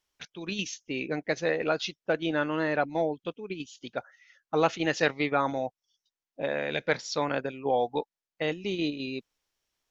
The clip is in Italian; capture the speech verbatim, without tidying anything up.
turisti, anche se la cittadina non era molto turistica, alla fine servivamo eh, le persone del luogo e lì